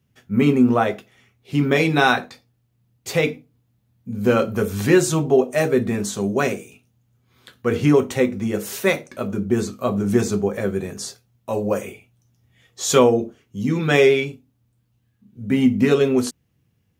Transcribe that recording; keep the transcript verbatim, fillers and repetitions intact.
Meaning like he may not take the, the visible evidence away, but he'll take the effect of the, of the visible evidence away. So you may be dealing with